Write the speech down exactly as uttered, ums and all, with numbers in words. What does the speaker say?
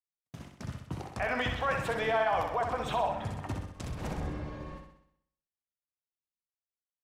Enemy threats in the A O. Weapons hot.